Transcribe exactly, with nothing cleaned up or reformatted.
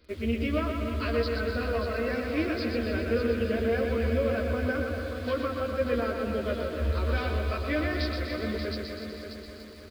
definitiva, ha descartado a Brian Gil, así que el delantero del Villarreal poniendo de la espalda, forma parte de la convocatoria. Habrá rotaciones, recordemos que